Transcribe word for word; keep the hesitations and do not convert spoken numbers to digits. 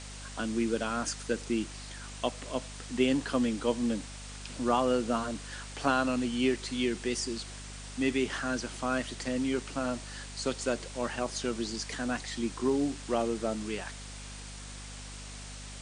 and we would ask that the up up the incoming government, rather than plan on a year-to-year basis, maybe has a five to ten year plan, such that our health services can actually grow rather than react.